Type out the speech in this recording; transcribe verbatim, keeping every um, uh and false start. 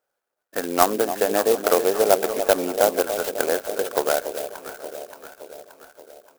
El nom del gènere prové de la petita mida dels esquelets descoberts.